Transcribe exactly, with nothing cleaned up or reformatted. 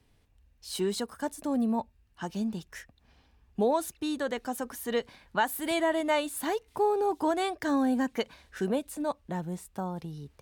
就職活動にも励んでいく。猛スピードで加速する忘れられない最高のごねんかんを描く不滅のラブストーリー。